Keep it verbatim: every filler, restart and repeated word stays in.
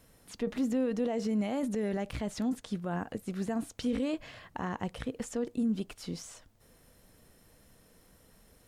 Un petit peu plus de, de la genèse, de la création, ce qui, va, ce qui vous a inspiré à, à créer Sol Invictus.